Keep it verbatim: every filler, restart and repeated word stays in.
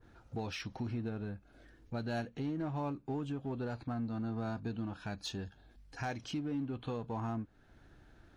با شکوهی داره و در عین حال اوج قدرتمندانه و بدون خدشه. ترکیب این دوتا با هم